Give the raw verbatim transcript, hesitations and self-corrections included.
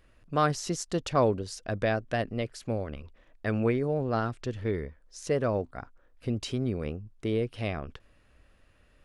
My sister told us about that next morning, and we all laughed at her," said Olga, continuing the account.